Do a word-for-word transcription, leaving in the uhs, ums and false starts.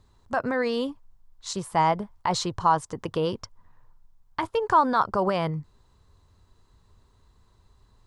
"But Marie," she said as she paused at the gate, "I think I'll not go in."